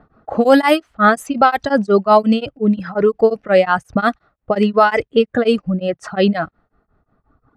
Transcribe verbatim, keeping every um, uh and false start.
खोलाई फाँसीबाट जोगाउने उनीहरूको प्रयासमा परिवार एक्लै हुने छैन।